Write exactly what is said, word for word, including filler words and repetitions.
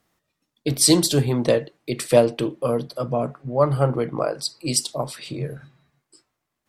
It seems to him that it fell to earth about one hundred miles east of here.